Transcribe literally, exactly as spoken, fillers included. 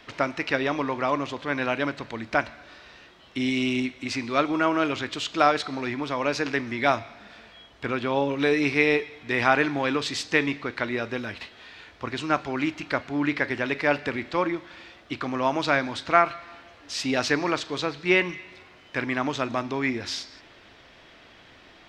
importante que habíamos logrado nosotros en el área metropolitana. Y, y sin duda alguna uno de los hechos claves, como lo dijimos ahora, es el de Envigado. Pero yo le dije dejar el modelo sistémico de calidad del aire, porque es una política pública que ya le queda al territorio, y como lo vamos a demostrar, si hacemos las cosas bien, terminamos salvando vidas.